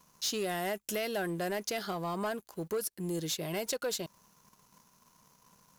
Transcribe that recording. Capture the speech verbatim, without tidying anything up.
शिंयाळ्यांतलें लंडनाचें हवामान खूबच निर्शेणेचें कशें.